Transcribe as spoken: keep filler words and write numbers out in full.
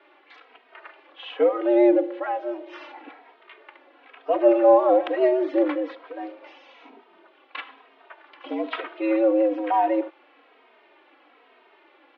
Surely the presence of the Lord is in this place. Can't you feel His mighty